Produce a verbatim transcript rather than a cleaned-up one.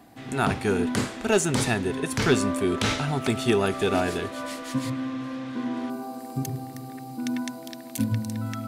Not good, but as intended, it's prison food. I don't think he liked it either.